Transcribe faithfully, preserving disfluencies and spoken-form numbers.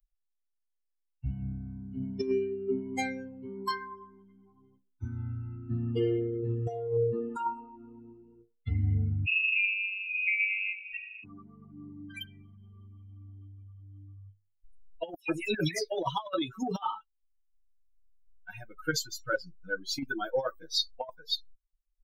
For the inevitable holiday hoo-ha, I have a Christmas present that I received in my office. office.